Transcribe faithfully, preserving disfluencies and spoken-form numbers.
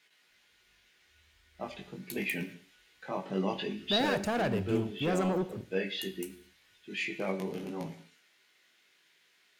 After completion, Carpelotti Daya tara da biyu ya zama uku. Bay City to Chicago, Illinois.